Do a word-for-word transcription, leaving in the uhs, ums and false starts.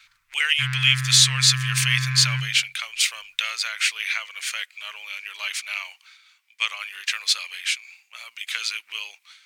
where you believe the source of your faith and salvation comes from does actually have an effect not only on your life now, but on your eternal salvation, uh, because it will